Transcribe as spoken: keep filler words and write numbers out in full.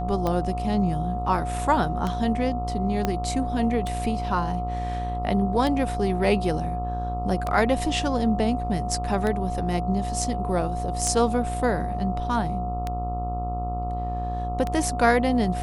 below the cannula are from one hundred to nearly two hundred feet high and wonderfully regular, like artificial embankments covered with a magnificent growth of silver fir and pine. But this garden and